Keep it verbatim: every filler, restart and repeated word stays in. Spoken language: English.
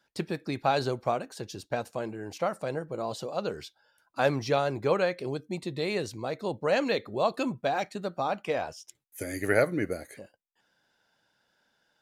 typically Paizo products such as Pathfinder and Starfinder, but also others. I'm John Godek, and with me today is Michael Bramnick. Welcome back to the podcast. Thank you for having me back. Yeah.